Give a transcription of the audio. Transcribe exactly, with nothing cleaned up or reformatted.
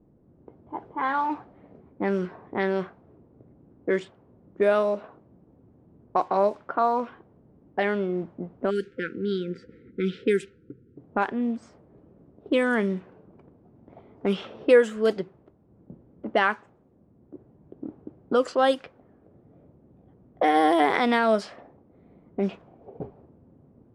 Pet Pal, and and there's Joe Alcohol. I don't know what that means. And here's buttons here, and and here's what the, the back looks like. Uh, and I was and